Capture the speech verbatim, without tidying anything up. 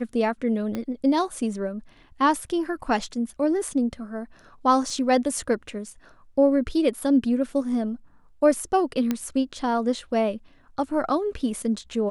of the afternoon in Elsie's room, asking her questions or listening to her while she read the scriptures, or repeated some beautiful hymn, or spoke in her sweet childish way of her own peace and joy.